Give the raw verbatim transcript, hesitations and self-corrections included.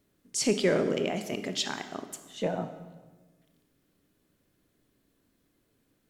particularly, I think, a child. Sure.